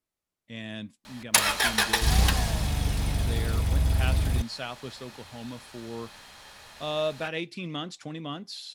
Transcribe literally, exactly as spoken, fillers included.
and you got my team there. Went and pastored in Southwest Oklahoma for uh, about eighteen months, twenty months,